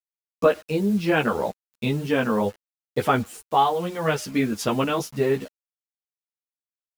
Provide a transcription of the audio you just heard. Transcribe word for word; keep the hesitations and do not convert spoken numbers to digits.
But in general, in general, if I'm following a recipe that someone else did,